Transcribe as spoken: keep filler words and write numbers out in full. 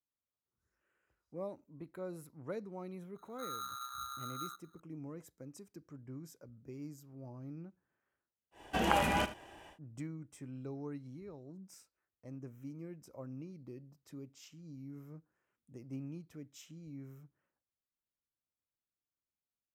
Well, because red wine is required, and it is typically more expensive to produce a base wine due to lower yields, and the vineyards are needed to achieve, they, they need to achieve